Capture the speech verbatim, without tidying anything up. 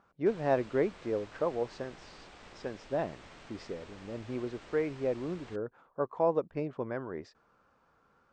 "You have had a great deal of trouble since since then," he said, and then he was afraid he had wounded her or called up painful memories.